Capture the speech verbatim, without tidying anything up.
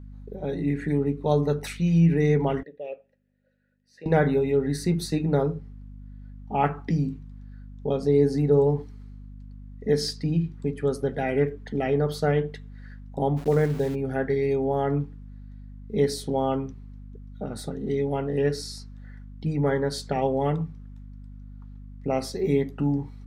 uh, if you recall the three-ray multipath scenario, your received signal R T was A zero S T, which was the direct line of sight component. Then you had A one S one, uh, sorry, A one S T minus tau one plus A two